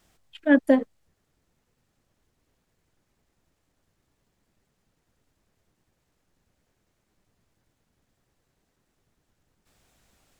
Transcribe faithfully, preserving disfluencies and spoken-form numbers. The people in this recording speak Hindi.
पता है।